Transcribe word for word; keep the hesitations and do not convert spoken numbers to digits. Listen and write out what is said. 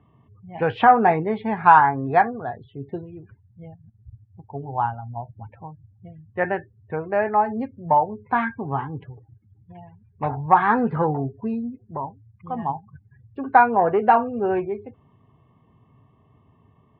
Yeah. Rồi sau này nó sẽ hàn gắn lại sự thương yêu. Yeah. Nó cũng hòa là một mà thôi. Yeah. Cho nên Thượng Đế nói nhất bổn tan vạn thù. Yeah. Mà vạn thù quy nhất bổn. Có yeah. một. Chúng ta ngồi để đông người vậy chứ